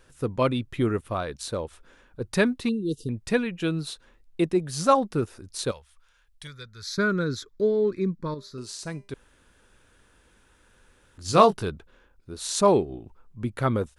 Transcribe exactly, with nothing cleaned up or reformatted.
The body purify itself. Attempting with intelligence, it exalteth itself. To the discerners all impulses sanctified. Exalted, the soul becometh